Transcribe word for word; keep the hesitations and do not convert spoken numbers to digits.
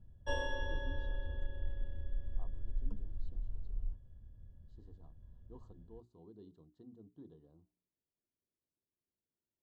而不是真正的现实的结果。事实上，有很多所谓的一种真正对的人，